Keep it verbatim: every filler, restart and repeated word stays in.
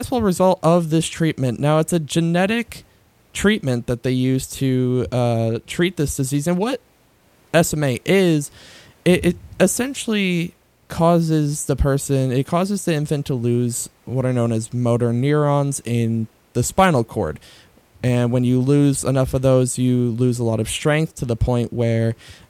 as a result of this treatment. Now, it's a genetic treatment that they use to uh, treat this disease. And what S M A is, it, it essentially causes the person, it causes the infant to lose what are known as motor neurons in the spinal cord. And when you lose enough of those, you lose a lot of strength to the point where